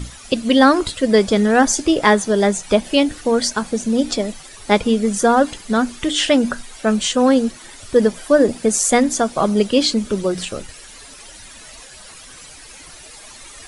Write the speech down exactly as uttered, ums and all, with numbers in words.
It belonged to the generosity as well as defiant force of his nature that he resolved not to shrink from showing to the full his sense of obligation to Bulstrode.